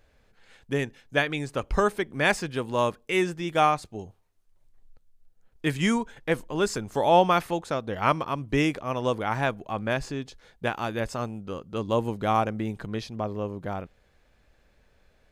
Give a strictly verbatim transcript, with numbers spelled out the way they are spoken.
then that means the perfect message of love is the gospel. If you, if listen, for all my folks out there, I'm I'm big on a love of God. I have a message that uh, that's on the, the love of God and being commissioned by the love of God.